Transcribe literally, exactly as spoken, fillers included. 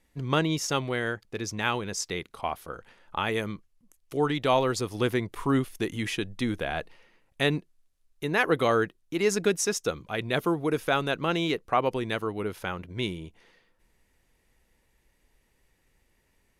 money somewhere that is now in a state coffer. I am forty dollars of living proof that you should do that. And in that regard, it is a good system. I never would have found that money. It probably never would have found me.